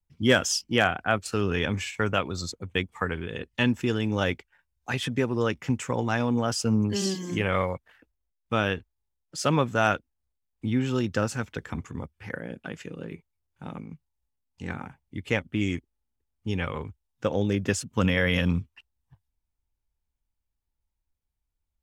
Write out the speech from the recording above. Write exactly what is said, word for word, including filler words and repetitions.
Yes. Yeah, absolutely. I'm sure that was a big part of it. And feeling like I should be able to like control my own lessons, you Mm. know, but some of that usually does have to come from a parent, I feel like. Um, yeah, you can't be, you know, the only disciplinarian